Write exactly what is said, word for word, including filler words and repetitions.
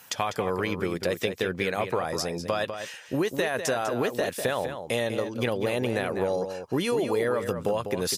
talk of a reboot, I think there would be an uprising. But with that, uh, with that film and, you know, landing that role, were you aware of the book and the